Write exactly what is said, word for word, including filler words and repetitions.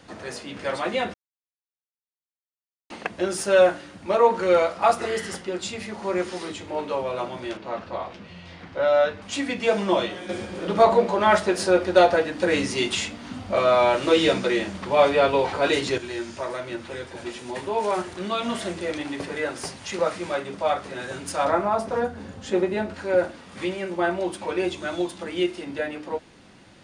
trebuie să fie permanent. Însă, mă rog, asta este specificul Republicii Moldova la momentul actual. Ce vedem noi? După cum cunoașteți, pe data de treizeci noiembrie va avea loc alegerile în Parlamentul Republicii Moldova. Noi nu suntem indiferenți ce va fi mai departe în țara noastră și evident că venind mai mulți colegi, mai mulți prieteni de a ne propune